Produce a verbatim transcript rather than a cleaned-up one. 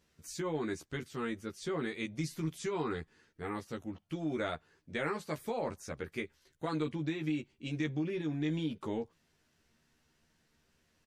spersonalizzazione e distruzione della nostra cultura, della nostra forza, perché quando tu devi indebolire un nemico